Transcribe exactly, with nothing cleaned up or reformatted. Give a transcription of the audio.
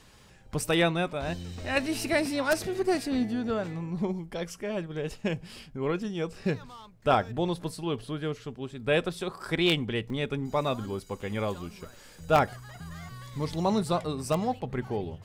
Постоянно это, а? Я здесь сниматься, блядь, индивидуально. Ну, как сказать, блядь. Вроде нет. Так, бонус поцелуй, поцелуй девушку, чтобы получить. Да это все хрень, блядь, мне это не понадобилось пока ни разу еще. Так, может ломануть за замок по приколу?